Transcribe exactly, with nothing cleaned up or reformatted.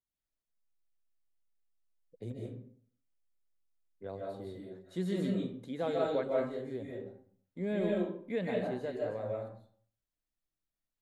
诶，了解。其实你提到一个关键是越南，因为越南其实在台湾